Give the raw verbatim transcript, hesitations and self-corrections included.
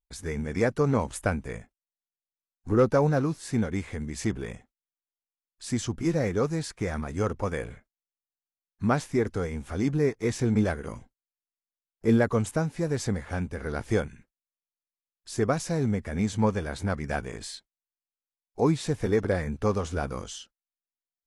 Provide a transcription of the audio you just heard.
De inmediato, no obstante, brota una luz sin origen visible. Si supiera Herodes que a mayor poder, más cierto e infalible es el milagro. En la constancia de semejante relación se basa el mecanismo de las Navidades. Hoy se celebra en todos lados